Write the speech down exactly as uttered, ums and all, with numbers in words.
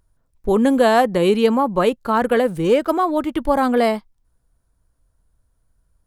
பொண்ணுங்க தைரியமா பைக், கார்கள வேகமா ஓட்டிட்டு போறாங்களே.